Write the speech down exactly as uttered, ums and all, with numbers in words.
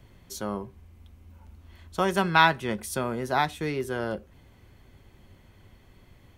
So, so it's a magic. So it's actually is a